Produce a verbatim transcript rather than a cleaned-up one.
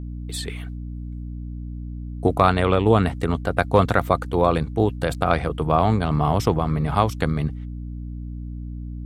Kukaan ei ole luonnehtinut tätä kontrafaktuaalin puutteesta aiheutuvaa ongelmaa osuvammin ja hauskemmin